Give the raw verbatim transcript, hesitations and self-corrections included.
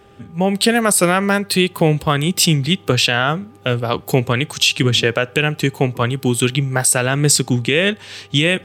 ممکنه مثلا من توی کمپانی تیم لید باشم و کمپانی کوچیکی باشه، بعد برم توی کمپانی بزرگی مثلا مثل گوگل یه